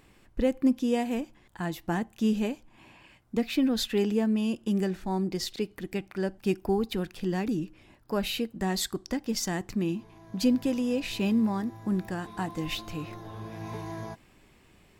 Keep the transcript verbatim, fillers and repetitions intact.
प्रयत्न किया है, आज बात की है दक्षिण ऑस्ट्रेलिया में इंगलफॉर्म डिस्ट्रिक्ट क्रिकेट क्लब के कोच और खिलाड़ी कौशिक दास गुप्ता के साथ में, जिनके लिए शेन वॉर्न उनका आदर्श थे।